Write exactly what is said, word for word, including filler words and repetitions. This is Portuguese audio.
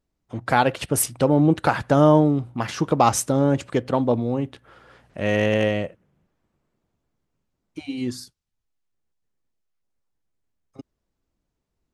Um cara que, tipo assim, toma muito cartão, machuca bastante, porque tromba muito. É. Isso.